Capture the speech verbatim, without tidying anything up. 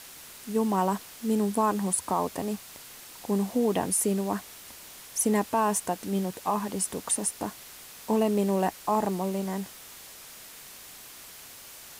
Jumala, minun vanhurskauteni, kun huudan sinua, sinä päästät minut ahdistuksesta, ole minulle armollinen.